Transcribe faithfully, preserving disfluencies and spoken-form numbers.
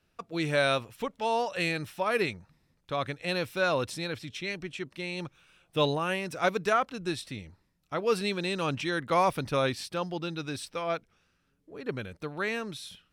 We have football and fighting. Talking N F L. It's the N F C Championship game. The Lions. I've adopted this team. I wasn't even in on Jared Goff until I stumbled into this thought. Wait a minute. The Rams